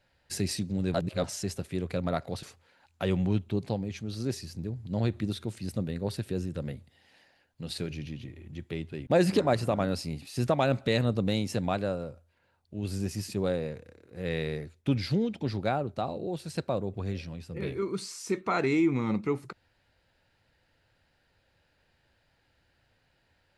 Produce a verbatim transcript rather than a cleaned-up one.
seis segunda, sexta-feira eu quero malhar costa. Aí eu mudo totalmente os meus exercícios, entendeu? Não repito os que eu fiz também, igual você fez aí também. No seu de, de, de, de peito aí. Mas o que mais você tá malhando assim? Você tá malhando perna também, você malha os exercícios seu é, é tudo junto, conjugado e tal? Ou você separou por regiões também? Eu, eu separei, mano, pra eu ficar